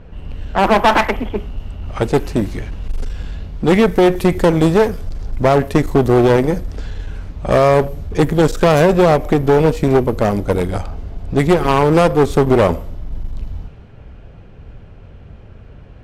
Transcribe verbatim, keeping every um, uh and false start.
अच्छा ठीक है, देखिए पेट ठीक कर लीजिए, बाल ठीक खुद हो जाएंगे। आ, एक नुस्खा है जो आपके दोनों चीजों पर काम करेगा। देखिए आंवला दो सौ ग्राम,